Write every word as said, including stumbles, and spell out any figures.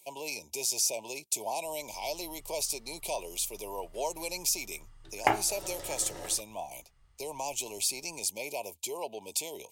assembly and disassembly to honoring highly requested new colors for their award-winning seating, they always have their customers in mind. Their modular seating is made out of durable material